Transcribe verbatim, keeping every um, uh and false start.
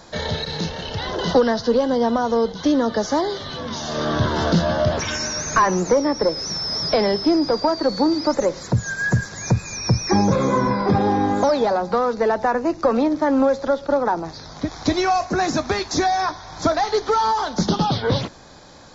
Un asturiano llamado Tino Casal. Antena tres, en el ciento cuatro punto tres. Hoy a las dos de la tarde comienzan nuestros programas. Can you all place a big chair for Eddie Grant? Come on.